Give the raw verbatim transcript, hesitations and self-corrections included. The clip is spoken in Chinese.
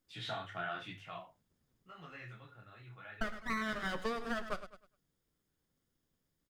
去上传，然后去调，那么累，怎么可能一回来就？